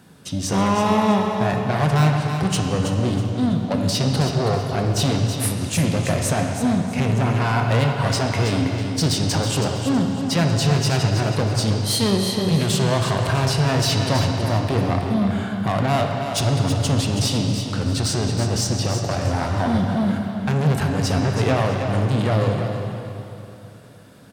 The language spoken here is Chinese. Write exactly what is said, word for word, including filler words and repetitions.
提升，哦、哎，然后它不足的能力，嗯，我们先透过环境辅具的改善，嗯，可以让它哎好像可以自行操作，嗯，这样子就会加强它的动机，是是。例如说，好，它现在行动很不方便嘛，嗯，好，那传统的助行器可能就是那个四脚拐啦，哈、嗯嗯，按那个坦白讲，那个要能力要。